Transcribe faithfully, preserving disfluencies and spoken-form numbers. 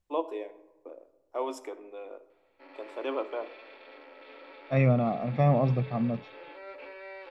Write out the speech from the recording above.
اطلاقي يعني. هاوس كان كان خاربها فعلا. ايوه، انا انا فاهم قصدك عامه.